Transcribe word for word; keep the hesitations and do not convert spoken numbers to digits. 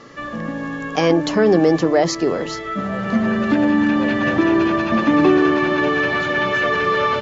and turn them into rescuers.